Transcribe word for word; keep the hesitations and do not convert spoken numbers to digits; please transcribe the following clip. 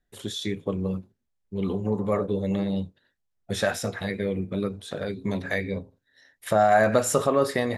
في الشيخ والله. والأمور برضو هنا مش أحسن حاجة، والبلد مش أجمل حاجة. فبس خلاص يعني